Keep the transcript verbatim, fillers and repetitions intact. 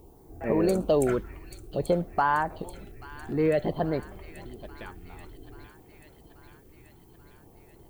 ทูลิ่งตูดโอเชียนปาร์คเรือไททานิกประจำ